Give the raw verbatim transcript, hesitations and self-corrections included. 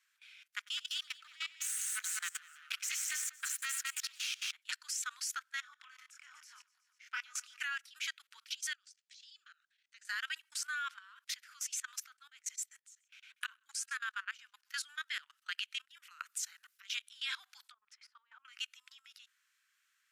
taky vidím jakoby existenci aztécké říše jako samostatného politického celku. Španělský král tím, že tu podřízenost přijímá, tak zároveň uznává předchozí samostatnou existenci a uznává, že Moctezuma byl legitimním vládcem a že i jeho potomci jsou jeho legitimními děti.